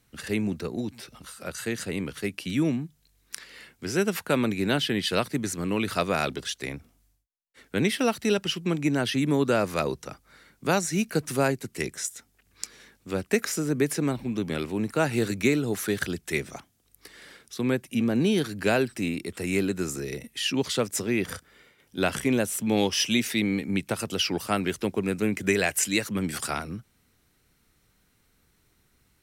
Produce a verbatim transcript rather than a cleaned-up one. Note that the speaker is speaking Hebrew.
אחרי מודעות, אחרי חיים, אחרי קיום, וזה דווקא מנגינה שאני שלחתי בזמנו לחווה אלברשטיין, ואני שלחתי לה פשוט מנגינה שהיא מאוד אהבה אותה, ואז היא כתבה את הטקסט. והטקסט הזה בעצם אנחנו מדברים עליו, והוא נקרא הרגל הופך לטבע. זאת אומרת, אם אני הרגלתי את הילד הזה, שהוא עכשיו צריך להכין לעצמו שליפים מתחת לשולחן, ויכתוב כל מיני דברים כדי להצליח במבחן,